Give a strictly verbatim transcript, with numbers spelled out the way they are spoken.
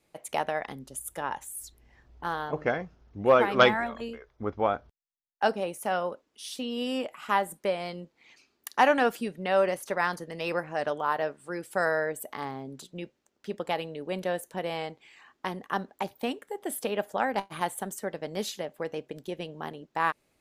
get together and discuss. Um, okay. What, primarily, like, with what? Okay, so she has been, I don't know if you've noticed around in the neighborhood, a lot of roofers and new people getting new windows put in. And um, I think that the state of Florida has some sort of initiative where they've been giving money back